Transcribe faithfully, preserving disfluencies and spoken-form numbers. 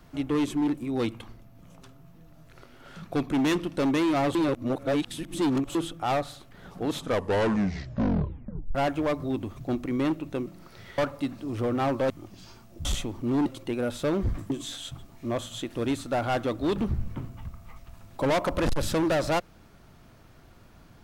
de dois mil e oito. Cumprimento também aos mocaísmos, as os trabalhos do Rádio Agudo. Cumprimento também do Jornal do Núcleo de Integração, nosso setorista da Rádio Agudo. Coloca a prestação das atas